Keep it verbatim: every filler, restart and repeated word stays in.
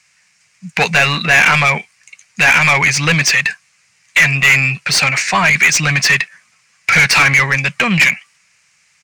but their their ammo their ammo is limited, and in Persona five it's limited per time you're in the dungeon.